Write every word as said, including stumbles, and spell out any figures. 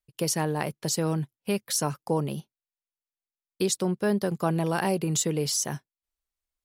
kesällä, että se on heksakoni. Istun pöntön kannella äidin sylissä.